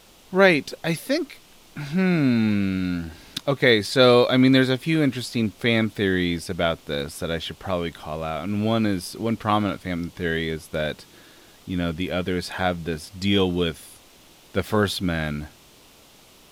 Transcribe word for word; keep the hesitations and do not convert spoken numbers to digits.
Right. I think... Hmm... Okay, so, I mean, there's a few interesting fan theories about this that I should probably call out. And one is, one prominent fan theory is that, you know, the others have this deal with the First Men